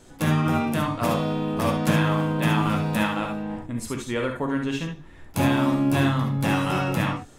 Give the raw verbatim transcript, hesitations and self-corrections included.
down, up, down, up, up, down, down, up, down, up. And switch to the other chord transition. Down, down, down, up, down.